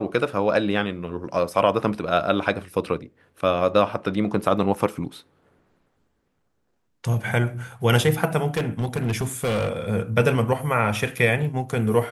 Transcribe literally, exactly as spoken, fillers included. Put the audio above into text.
وكده، فهو قال لي يعني انه الاسعار عاده بتبقى اقل حاجه في الفتره دي، فده حتى دي ممكن تساعدنا نوفر فلوس. طب حلو. وانا شايف حتى ممكن ممكن نشوف، آه، بدل ما نروح مع شركة يعني ممكن نروح